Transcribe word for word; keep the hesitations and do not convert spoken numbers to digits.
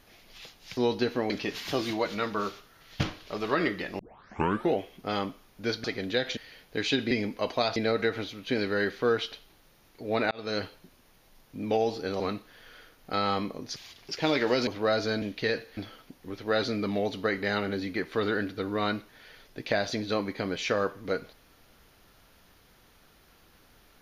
It's a little different when it tells you what number of the run you're getting. Very cool. Um, this basic injection, there should be a plastic no difference between the very first one out of the molds and the one. Um, it's it's kind of like a resin with resin kit. With resin, the molds break down, and as you get further into the run, the castings don't become as sharp. But